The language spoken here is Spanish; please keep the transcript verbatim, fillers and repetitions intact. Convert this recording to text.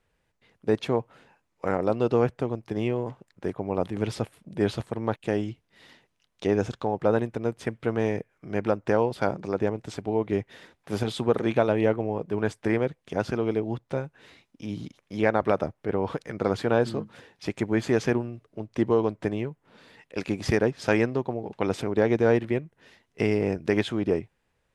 De hecho, bueno, hablando de todo esto contenido, de como las diversas, diversas formas que hay, que hay de hacer como plata en internet, siempre me, me he planteado, o sea, relativamente hace poco, que debe ser súper rica la vida como de un streamer que hace lo que le gusta y, y gana plata. Pero en relación a eso, Mm. si es que pudiese hacer un, un tipo de contenido, el que quisierais, sabiendo como con la seguridad que te va a ir bien, eh, ¿de qué subiríais?